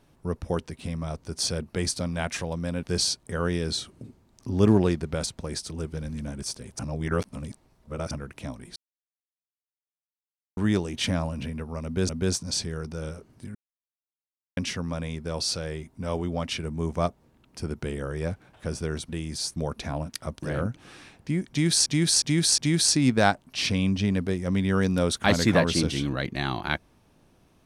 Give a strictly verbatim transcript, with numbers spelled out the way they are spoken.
report that came out that said, based on natural amenity, this area is literally the best place to live in in the United States. I know we'd earth money, but that's one hundred counties. Really challenging to run a business, a business here. The venture money, they'll say, no, we want you to move up to the Bay Area because there's these more talent up there. Right. Do you do you do you do you do you see that changing a bit? I mean, you're in those kind I of conversations. I see that changing right now.